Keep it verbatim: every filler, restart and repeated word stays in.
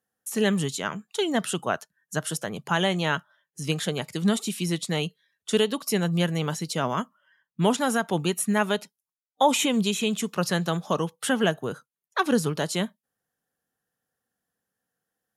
stylem życia, czyli na przykład zaprzestanie palenia, zwiększenie aktywności fizycznej czy redukcję nadmiernej masy ciała, można zapobiec nawet osiemdziesiąt procent chorób przewlekłych, a w rezultacie